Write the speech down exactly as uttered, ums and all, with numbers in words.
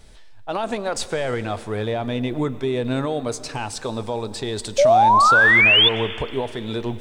And I think that's fair enough, really. I mean, it would be an enormous task on the volunteers to try and say, you know, well, we'll put you off in little